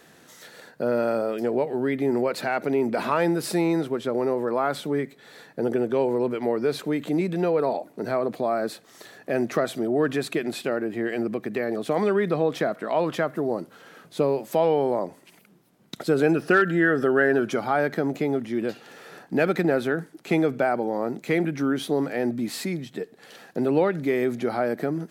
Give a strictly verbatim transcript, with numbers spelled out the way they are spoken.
Uh, you know, what we're reading and what's happening behind the scenes, which I went over last week, and I'm going to go over a little bit more this week. You need to know it all and how it applies. And trust me, we're just getting started here in the book of Daniel. So I'm going to read the whole chapter, all of chapter one. So follow along. It says, in the third year of the reign of Jehoiakim, king of Judah, Nebuchadnezzar, king of Babylon, came to Jerusalem and besieged it. And the Lord gave Jehoiakim